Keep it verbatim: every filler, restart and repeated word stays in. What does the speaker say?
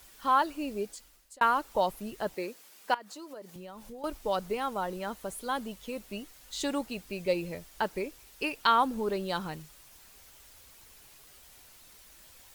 ਹਾਲ ਹੀ ਵਿੱਚ ਚਾਹ, ਕੌਫੀ ਅਤੇ ਕਾਜੂ ਵਰਗੀਆਂ ਹੋਰ ਪੌਦਿਆਂ ਵਾਲੀਆਂ ਫ਼ਸਲਾਂ ਦੀ ਖੇਤੀ ਸ਼ੁਰੂ ਕੀਤੀ ਗਈ ਹੈ ਅਤੇ ਇਹ ਆਮ ਹੋ ਰਹੀਆਂ ਹਨ।